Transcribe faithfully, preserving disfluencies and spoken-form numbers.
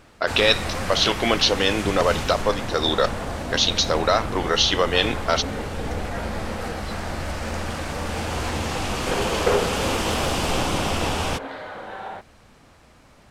Aquest va ser el començament d'una veritable dictadura, que s'instaurà progressivament a